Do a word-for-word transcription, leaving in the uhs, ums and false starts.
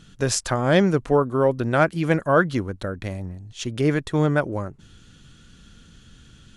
This time, the poor girl did not even argue with D'Artagnan. She gave it to him at once.